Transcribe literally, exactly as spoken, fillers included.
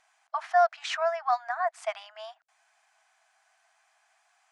"Oh, Philip, you surely will not," said Amy.